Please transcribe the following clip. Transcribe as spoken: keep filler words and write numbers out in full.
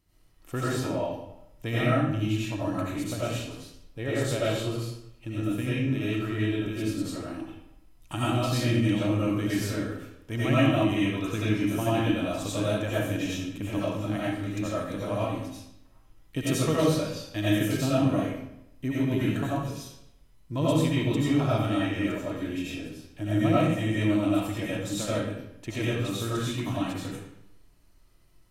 First of all, they aren't niche or marketing specialists. They are specialists in the thing they have created a business around. I'm not saying they don't know what they serve. They might not be able to clearly define it enough so that definition can help them accurately target their audience. It's a process, and if it's done right, it will be your compass. Most people do have an idea of what their niche is, and they might think they know enough to get them started, to get those first few clients.